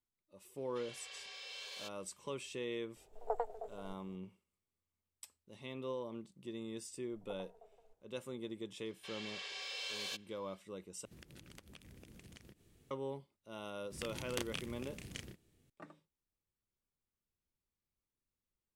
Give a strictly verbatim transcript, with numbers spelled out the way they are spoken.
a forest. Uh, it's close shave. Um, the handle I'm getting used to, but I definitely get a good shave from it. And it can go after like a second. Uh, so I highly recommend it.